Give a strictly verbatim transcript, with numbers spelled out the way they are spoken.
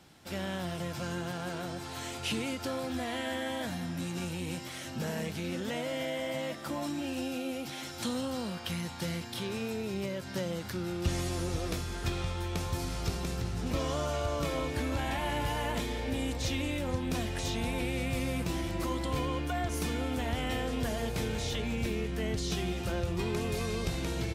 があれば人並みに紛れ込み溶けて消えてく僕は道をなくし言葉すらなくしてしまう